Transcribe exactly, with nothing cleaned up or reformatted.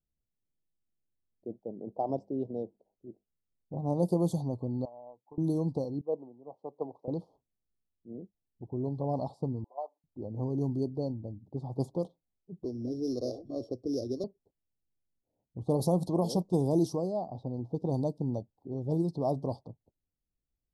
جدا. انت عملت ايه هناك؟ احكيلي. احنا هناك يا باشا، احنا كنا كل يوم تقريبا بنروح شط مختلف، مم. وكلهم طبعا احسن من بعض. يعني هو اليوم بيبدأ انك بتصحى تفطر، تقوم نازل رايح بقى الشط اللي يعجبك. بس انا بس انا كنت بروح تمام. شط غالي شويه، عشان الفكره هناك انك الغالي ده تبقى قاعد براحتك.